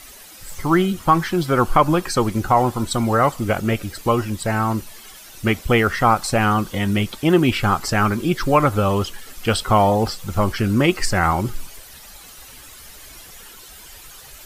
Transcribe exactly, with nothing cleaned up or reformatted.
three functions that are public, so we can call them from somewhere else. We've got make explosion sound, make player shot sound, and make enemy shot sound, and each one of those just calls the function make sound.